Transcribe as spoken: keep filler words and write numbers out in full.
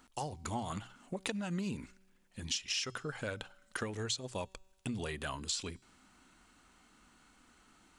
All gone? What can that mean? And she shook her head, curled herself up, and lay down to sleep.